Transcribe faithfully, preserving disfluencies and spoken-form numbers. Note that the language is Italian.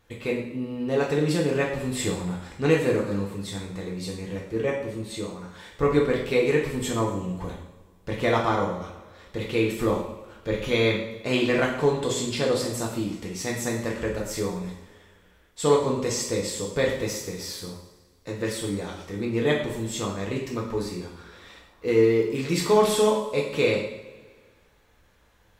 Perché nella televisione il rap funziona, non è vero che non funziona in televisione il rap, il rap funziona, proprio perché il rap funziona ovunque, perché è la parola, perché è il flow, perché è il racconto sincero senza filtri, senza interpretazione, solo con te stesso, per te stesso e verso gli altri, quindi il rap funziona, il ritmo è poesia. Eh, il discorso è che